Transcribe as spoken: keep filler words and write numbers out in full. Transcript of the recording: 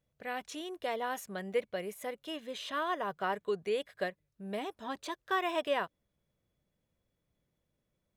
प्राचीन कैलास मंदिर परिसर के विशाल आकार को देखकर मैं भौंचक्का रह गया!